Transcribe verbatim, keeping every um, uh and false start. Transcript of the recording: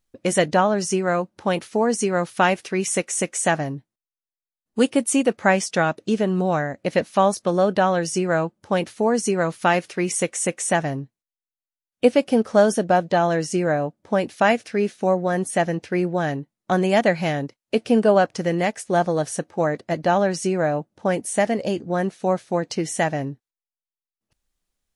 is at zero point four zero five three six six seven. We could see the price drop even more if it falls below zero point four zero five three six six seven. If it can close above zero point five three four one seven three one, on the other hand, it can go up to the next level of support at zero point seven eight one four four two seven.